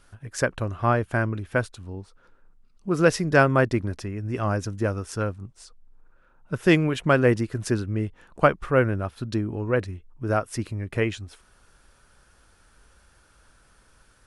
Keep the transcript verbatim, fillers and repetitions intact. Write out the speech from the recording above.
except on high family festivals, was letting down my dignity in the eyes of the other servants, a thing which my lady considered me quite prone enough to do already, without seeking occasions.